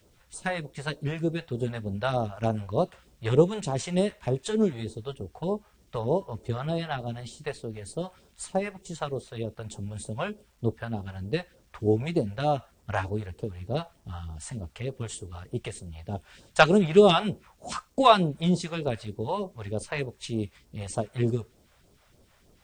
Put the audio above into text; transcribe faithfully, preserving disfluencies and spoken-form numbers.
사회복지사 일 급에 도전해본다라는 것, 여러분 자신의 발전을 위해서도 좋고 또 변화해 나가는 시대 속에서 사회복지사로서의 어떤 전문성을 높여나가는데 도움이 된다라고 이렇게 우리가 생각해 볼 수가 있겠습니다. 자, 그럼 이러한 확고한 인식을 가지고 우리가 사회복지사 일 급